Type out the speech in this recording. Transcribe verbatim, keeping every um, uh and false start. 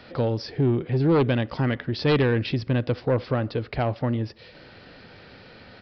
who has really been a climate crusader, and she's been at the forefront of California's